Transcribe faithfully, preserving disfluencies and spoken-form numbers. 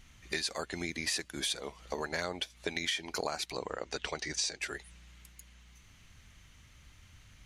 is Archimedes Seguso, a renowned Venetian glassblower of the twentieth century.